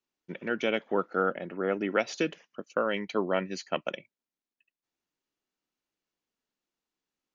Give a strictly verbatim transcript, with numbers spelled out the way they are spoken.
An energetic worker and rarely rested, preferring to run his company.